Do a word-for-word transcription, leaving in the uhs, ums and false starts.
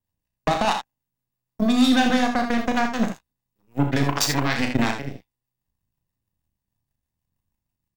Baka, humingi na may apapenta natin. Problema kasi mga agente natin eh.